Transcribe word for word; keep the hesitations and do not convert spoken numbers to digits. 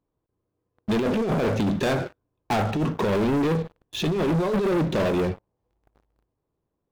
Nella prima partita, Arthur Colling segnò il gol della vittoria.